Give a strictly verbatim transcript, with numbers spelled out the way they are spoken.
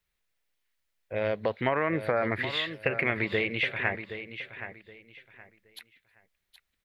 أه بتمرن، فمفيش سلك ما بيضايقنيش في حاجة.